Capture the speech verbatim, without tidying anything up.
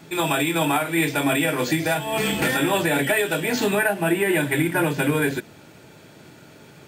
Marino, Marley, está María Rosita, los saludos de Arcayo, también sus nueras María y Angelita, los saludos de su...